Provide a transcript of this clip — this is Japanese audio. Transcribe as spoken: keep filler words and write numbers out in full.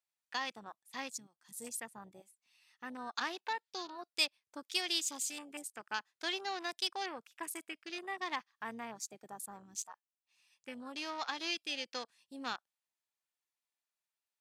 ガイドの西条和久さんです。あの iPad を持って時折写真ですとか鳥の鳴き声を聞かせてくれながら案内をしてくださいました。で、森を歩いていると今